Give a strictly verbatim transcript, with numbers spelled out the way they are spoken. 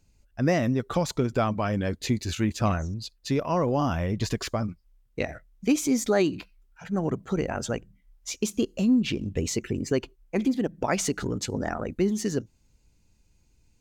And then your cost goes down by, you know, two to three times. So your R O I just expands. Yeah. This is like, I don't know what to put it as. Like, it's, it's the engine, basically. It's like everything's been a bicycle until now. Like businesses are